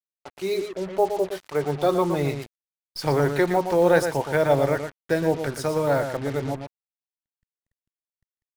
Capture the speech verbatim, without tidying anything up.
aquí un poco preguntándome sobre qué moto ahora escoger. A ver, tengo pensado a cambiar de moto.